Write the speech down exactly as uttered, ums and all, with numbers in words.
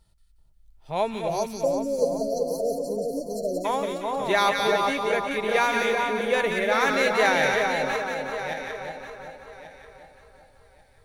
हम जे आपूर्ति प्रक्रिया में कुरियर हेरा न जाए।